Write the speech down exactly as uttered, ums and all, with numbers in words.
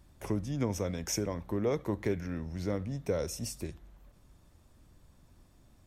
mercredi dans un excellent colloque auquel je vous invite à assister.